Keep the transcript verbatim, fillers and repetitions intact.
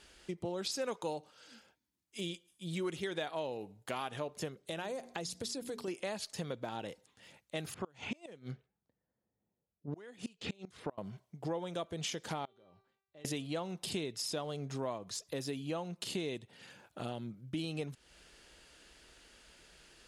people are cynical, you would hear that, oh, God helped him. And I, I specifically asked him about it. And for him, where he came from, growing up in Chicago, as a young kid selling drugs, as a young kid um, being in